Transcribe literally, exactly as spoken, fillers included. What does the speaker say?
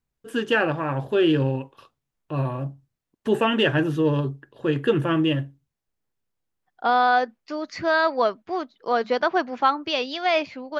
自驾的话会有呃不方便，还是说会更方便？呃，租车我不，我觉得会不方便，因为如果